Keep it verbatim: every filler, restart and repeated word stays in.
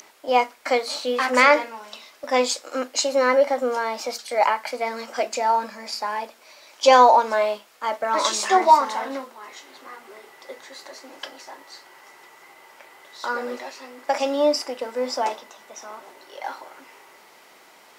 Yeah, because she's mad. Because she's mad because my sister accidentally put gel on her side. Gel on my eyebrow. But she still wants it. I don't know why she's mad. It just doesn't make any sense. It um, really doesn't. But can you scooch over so I can take this off? Yeah, hold on.